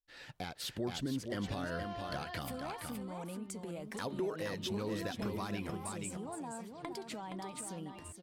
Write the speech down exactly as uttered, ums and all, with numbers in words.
at sportsmans empire dot com. For every morning to be a good Outdoor Edge knows that providing providing your love and a dry night's sleep.